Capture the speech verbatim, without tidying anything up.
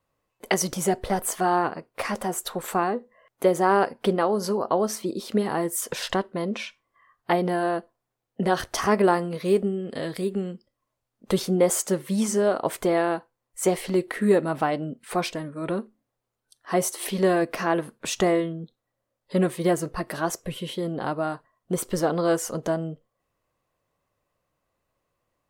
Also dieser Platz war katastrophal. Der sah genau so aus, wie ich mir als Stadtmensch eine nach tagelangen Reden, äh, Regen durchnässte Wiese, auf der sehr viele Kühe immer weiden, vorstellen würde. Heißt viele kahle Stellen, hin und wieder so ein paar Grasbüchelchen, aber nichts Besonderes und dann